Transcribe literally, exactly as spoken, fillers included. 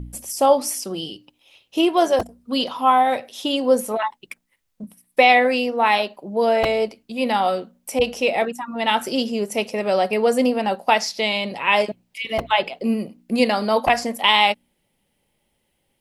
So sweet. He was a sweetheart. He was like very like would, you know, take care every time we went out to eat, he would take care of it. Like it wasn't even a question. I didn't like, n you know, no questions asked.